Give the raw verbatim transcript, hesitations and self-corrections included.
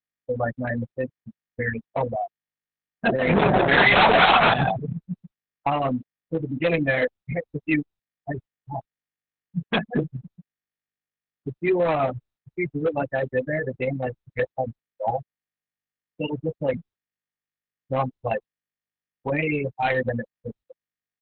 So like my mistakes very oh wow. Very, very um so the beginning there, if you I, if you uh if you do it like I did there, the game like gets on golf. So it'll just like jump like way higher than it should.